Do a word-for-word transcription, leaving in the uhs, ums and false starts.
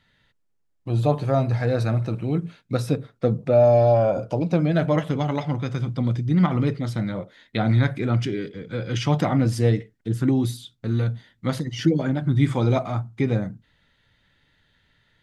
بالظبط فعلا، دي حقيقه زي ما انت بتقول. بس طب آه، طب انت بما انك بقى رحت البحر الاحمر وكده، طب ما تديني معلومات مثلا، يعني هناك الأنش- الشواطئ عامله ازاي، الفلوس ال- مثلا الشقق هناك نظيفه ولا لا كده يعني.